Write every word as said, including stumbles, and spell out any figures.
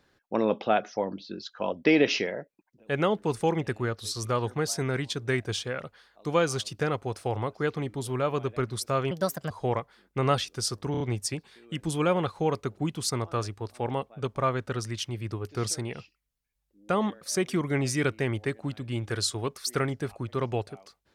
Една от платформите, която създадохме, се нарича DataShare. Това е защитена платформа, която ни позволява да предоставим достъп на хора, на нашите сътрудници и позволява на хората, които са на тази платформа, да правят различни видове търсения. Там всеки организира темите, които ги интересуват в страните, в които работят.